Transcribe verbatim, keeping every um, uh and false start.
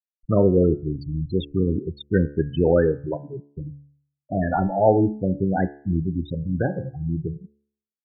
smell the roses and just really experience the joy of life. And, and I'm always thinking I need to do something better. I need to